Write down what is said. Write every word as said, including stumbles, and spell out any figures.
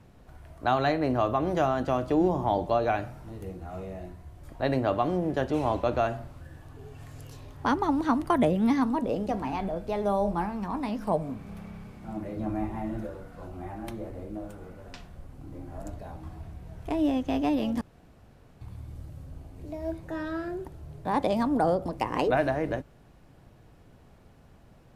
Đâu lấy điện thoại bấm cho cho chú Hồ coi coi. Lấy điện thoại lấy điện thoại bấm cho chú Hồ coi coi. Bấm không không có điện, không có điện cho mẹ được Zalo mà nó nhỏ này khùng. Không điện cho mẹ hai nó được, còn mẹ nó giờ điện nó điện thoại nó cầm. Cái cái cái điện thoại. Được con. Đó điện không được mà cãi. Đấy đấy đấy.